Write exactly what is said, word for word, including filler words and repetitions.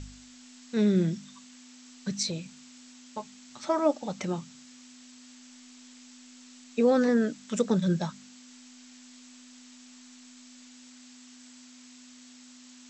음, 그치. 막 서러울 것 같아, 막. 이거는 무조건 전다.